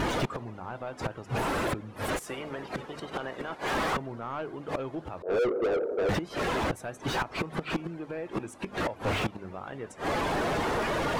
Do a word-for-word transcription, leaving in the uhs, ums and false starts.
die Kommunalwahl zweitausendfünfzehn, wenn ich mich richtig daran erinnere, Kommunal- und Europawahl. Das heißt, ich habe schon verschieden gewählt und es gibt auch verschiedene Wahlen. Jetzt